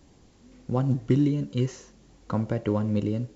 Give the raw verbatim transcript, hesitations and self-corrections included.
one billion is compared to one million